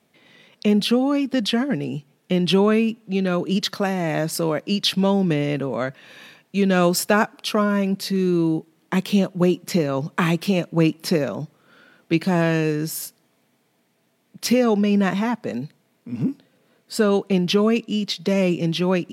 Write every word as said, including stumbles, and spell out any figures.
enjoy the journey. Enjoy, you know, each class or each moment, or, you know, stop trying to, I can't wait till, I can't wait till, because till may not happen. Mm-hmm. So enjoy each day, enjoy